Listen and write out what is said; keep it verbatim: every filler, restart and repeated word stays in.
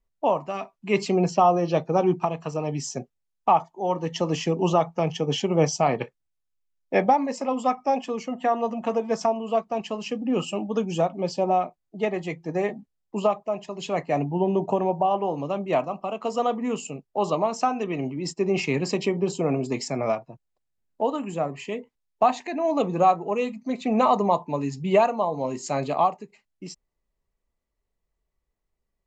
Orada geçimini sağlayacak kadar bir para kazanabilsin. Artık orada çalışır, uzaktan çalışır vesaire. E ben mesela uzaktan çalışıyorum ki anladığım kadarıyla sen de uzaktan çalışabiliyorsun. Bu da güzel. Mesela gelecekte de uzaktan çalışarak yani bulunduğun konuma bağlı olmadan bir yerden para kazanabiliyorsun. O zaman sen de benim gibi istediğin şehri seçebilirsin önümüzdeki senelerde. O da güzel bir şey. Başka ne olabilir abi? Oraya gitmek için ne adım atmalıyız? Bir yer mi almalıyız sence? Artık